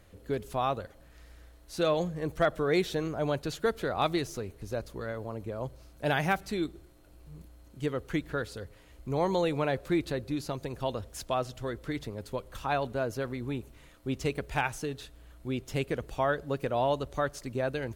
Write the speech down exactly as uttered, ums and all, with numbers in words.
good father. So in preparation, I went to Scripture, obviously, because that's where I want to go. And I have to give a precursor. Normally when I preach, I do something called expository preaching. It's what Kyle does every week. We take a passage, we take it apart, look at all the parts together, and